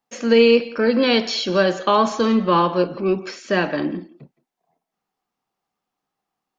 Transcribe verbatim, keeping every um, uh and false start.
Previously, Greenwich was also involved with Group Seven.